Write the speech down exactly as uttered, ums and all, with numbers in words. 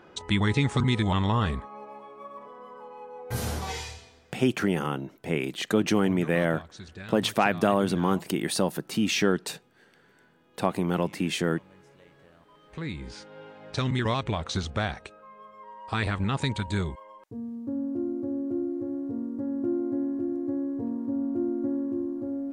Be waiting for me to online. Patreon page. Go join me there. Pledge five dollars a month. Get yourself a t-shirt. Talking Metal t-shirt. Please, tell me Roblox is back. I have nothing to do.